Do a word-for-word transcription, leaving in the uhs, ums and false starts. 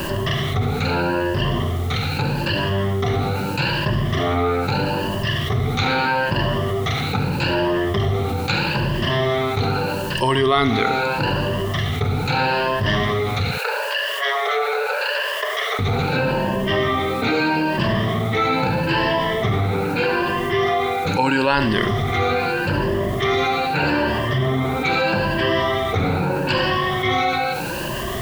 Oleolander. Oleolander.